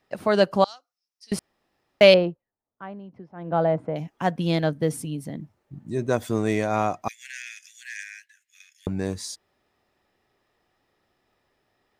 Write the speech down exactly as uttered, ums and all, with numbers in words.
for the club to say, I need to sign Gallese at the end of this season. Yeah, definitely. Uh, I want to add on this.